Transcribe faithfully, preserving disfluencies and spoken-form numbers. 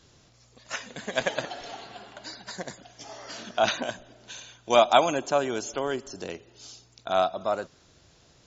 uh, well, I want to tell you a story today uh, about a